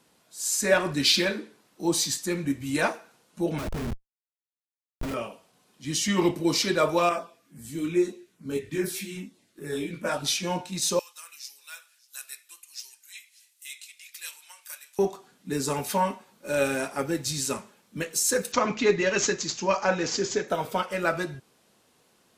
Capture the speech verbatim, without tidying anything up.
sert d'échelle au système de billard pour ma... Alors, je suis reproché d'avoir violé mes deux filles, euh, une parution qui sort dans le journal L'Anecdote aujourd'hui et qui dit clairement qu'à l'époque, les enfants euh, avaient dix ans. Mais cette femme qui est derrière cette histoire a laissé cet enfant, elle avait